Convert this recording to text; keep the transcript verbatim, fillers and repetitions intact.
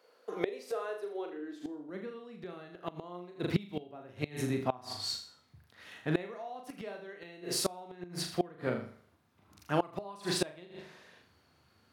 Many signs and wonders were regularly done among the people by the hands of the apostles. And they were all together in Solomon's portico. I want to pause for a second